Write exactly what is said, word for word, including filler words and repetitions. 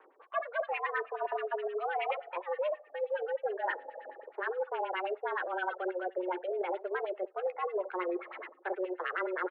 Sama kayak Raisa, walaupun gue pindah-pindah, cuman itu pun kan bukan permintaan